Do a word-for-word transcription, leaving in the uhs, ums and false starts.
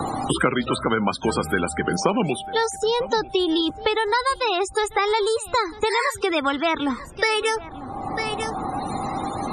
Los carritos caben más cosas de las que pensábamos. Lo siento, Tilly, pero nada de esto está en la lista. Tenemos que devolverlo. Pero... pero...